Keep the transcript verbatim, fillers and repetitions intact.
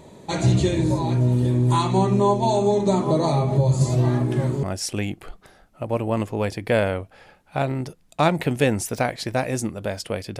I sleep. Oh, what a wonderful way to go. And I'm convinced that actually that isn't the best way to die.